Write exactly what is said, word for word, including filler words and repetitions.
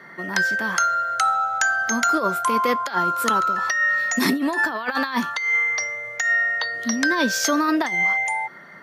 同じだ。僕を捨ててったあいつらと何も変わらない。みんな一緒なんだよ。